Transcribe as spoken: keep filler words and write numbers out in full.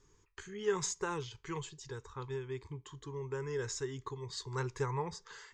puis un stage, puis ensuite il a travaillé avec nous tout au long de l'année. Là ça y est, il commence son alternance,